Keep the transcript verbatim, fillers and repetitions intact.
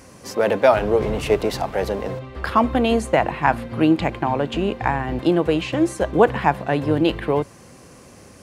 where the Belt and Road initiatives are present in. Companies that have green technology and innovations would have a unique role.